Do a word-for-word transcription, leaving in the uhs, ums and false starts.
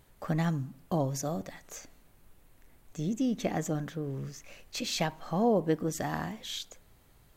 کنم آزادت. دیدی که از آن روز چه شبها بگذشت،